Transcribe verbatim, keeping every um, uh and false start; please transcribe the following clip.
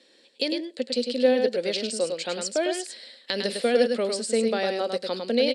In particular, the provisions on transfers and the further processing by another company